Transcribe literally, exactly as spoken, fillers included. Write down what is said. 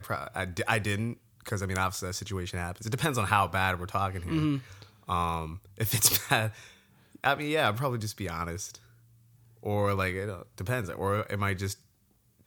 I, I didn't, because I mean, obviously that situation happens. It depends on how bad we're talking here. Mm-hmm. Um, if it's bad, I mean, yeah, I'd probably just be honest, or like it depends, or it might just